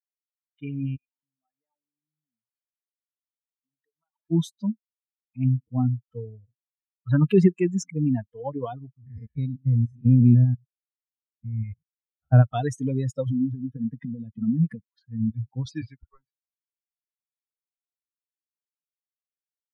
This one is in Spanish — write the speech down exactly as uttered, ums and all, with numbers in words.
que haya un, un tema justo en cuanto, o sea, no quiero decir que es discriminatorio o algo, porque es que el, el estilo de vida, eh, a la par el estilo de vida de Estados Unidos es diferente que el de Latinoamérica, pues, en, en costes. Sí, sí, pues.